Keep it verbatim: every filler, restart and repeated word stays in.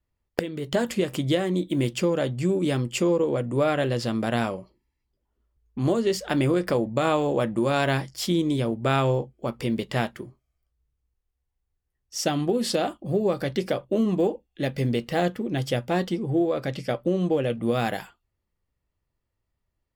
Pembe tatu ya kijani imechora juu ya mchoro wa duara la zambarau. Moses ameweka ubao wa duara chini ya ubao wa pembe tatu. Sambusa huwa katika umbo la pembe tatu na chapati huwa katika umbo la duara.